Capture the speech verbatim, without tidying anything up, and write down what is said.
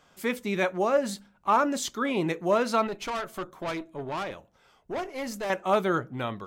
fifty that was on the screen, that was on the chart for quite a while. What is that other number?